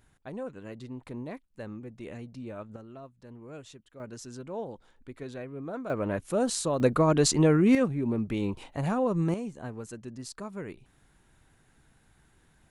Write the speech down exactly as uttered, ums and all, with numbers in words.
I know that I didn't connect them with the idea of the loved and worshipped goddesses at all, because I remember when I first saw the goddess in a real human being and how amazed I was at the discovery.